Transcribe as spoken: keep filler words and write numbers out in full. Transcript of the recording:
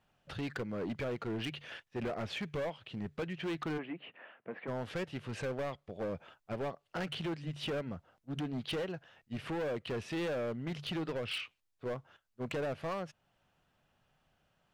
comme euh, hyper écologique, c'est le, un support qui n'est pas du tout écologique, parce qu'en fait, il faut savoir, pour euh, avoir un kilo de lithium ou de nickel, il faut euh, casser euh, mille kilos de roche, tu vois. Donc à la fin,